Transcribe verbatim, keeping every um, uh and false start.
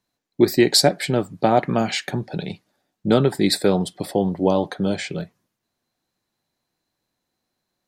With the exception of "Badmaash Company", none of these films performed well commercially.